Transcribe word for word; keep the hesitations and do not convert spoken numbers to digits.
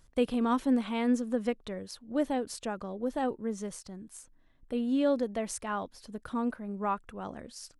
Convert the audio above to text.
They came off in the hands of the victors, without struggle, without resistance. They yielded their scalps to the conquering rock dwellers.